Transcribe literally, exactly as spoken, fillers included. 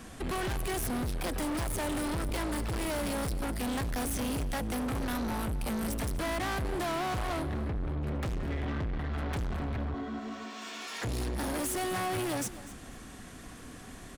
Por los que son, que tenga salud, que me cuide Dios, porque en la casita tengo un amor que me está esperando. A veces la vida es